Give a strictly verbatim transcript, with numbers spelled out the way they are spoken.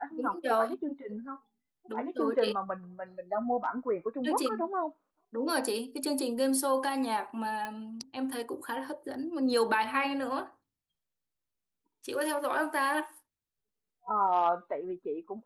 Anh Ngọc có phải cái chương trình không? Đúng phải cái chương trình chị. mà mình mình mình đang mua bản quyền của Trung chương Quốc trình... đó, đúng không? Đúng rồi chị, cái chương trình game show ca nhạc mà em thấy cũng khá là hấp dẫn, mà nhiều bài hay nữa. Chị có theo dõi không ta? Ờ, tại vì chị cũng